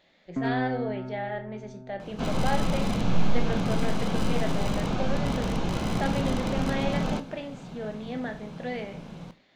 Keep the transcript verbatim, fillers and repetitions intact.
pesado, ella necesita tiempo aparte, de pronto no esté considerando otras cosas, entonces también ese tema de la comprensión y demás dentro de,